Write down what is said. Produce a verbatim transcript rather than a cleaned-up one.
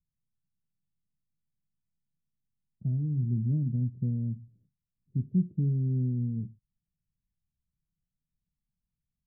Ah ouais, le blanc, donc euh, tu sais que